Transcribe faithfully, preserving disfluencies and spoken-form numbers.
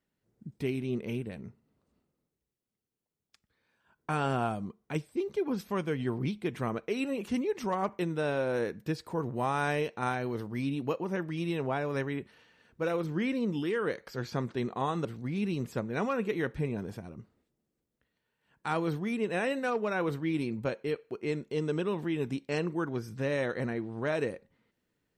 dating Aiden. Um, I think it was for the Eureka drama. Aiden, can you drop in the Discord why I was reading, what was I reading and why was I reading? But I was reading lyrics or something on the reading something. I want to get your opinion on this, Adam. I was reading, and I didn't know what I was reading, but it in, in the middle of reading it, the N-word was there, and I read it.